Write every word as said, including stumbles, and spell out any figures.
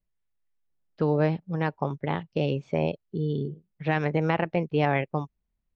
tuve una compra que hice y realmente me arrepentí de haber comprado.